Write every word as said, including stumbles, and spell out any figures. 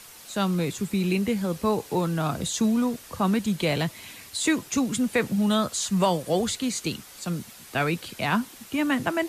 som Sofie Linde havde på under Zulu Comedy Gala. syv tusind fem hundrede Swarovski-sten, som der jo ikke er diamanter, men